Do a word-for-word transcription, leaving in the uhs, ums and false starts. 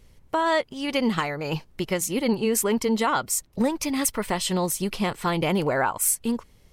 But you didn't hire me because you didn't use LinkedIn Jobs. LinkedIn has professionals you can't find anywhere else, including